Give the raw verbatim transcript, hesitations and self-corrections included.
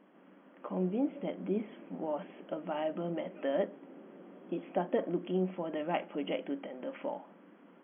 Convinced that this was a viable method, it started looking for the right project to tender for.